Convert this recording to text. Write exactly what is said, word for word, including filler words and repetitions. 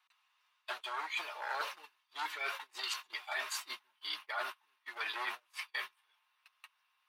An solchen Orten lieferten sich die einstigen Giganten Überlebenskämpfe.